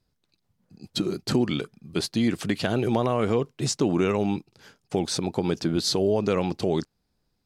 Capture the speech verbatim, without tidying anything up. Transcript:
tullbestyr. För det kan ju, man har ju hört historier om folk som har kommit till U S A där de har tagit